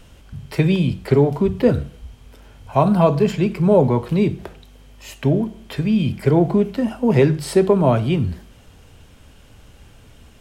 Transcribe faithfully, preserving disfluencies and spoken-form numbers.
Tvikråkute. Han hadde slik mågeknip, stod tvikråkute og heldt seg på magen.